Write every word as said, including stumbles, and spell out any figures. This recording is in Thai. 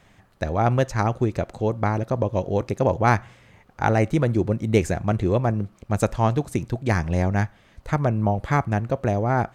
แต่ว่าเมื่อเช้าคุยกับโค้ชบาสแล้วก็บก.โอ๊ตแกก็บอกว่าอะไรที่มันอยู่บนอินเด็กซ์อ่ะมันถือว่ามันมันสะท้อนทุกสิ่งทุกอย่างแล้วนะถ้ามันมองภาพนั้นก็แปลว่า